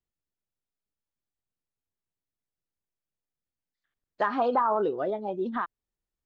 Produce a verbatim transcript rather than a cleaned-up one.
จะให้เดาหรือว่ายังไงดีคะ